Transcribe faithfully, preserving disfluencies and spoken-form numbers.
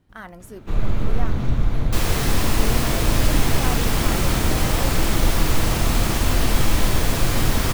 อ่านหนังสือพิมพ์หรือยัง